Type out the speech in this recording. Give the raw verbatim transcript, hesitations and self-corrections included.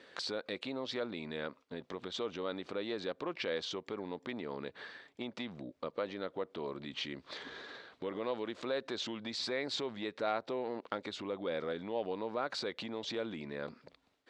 e chi non si allinea. Il professor Giovanni Fraiesi a processo per un'opinione in tv, a pagina quattordici. Borgonovo riflette sul dissenso vietato anche sulla guerra. Il nuovo Novax è chi non si allinea.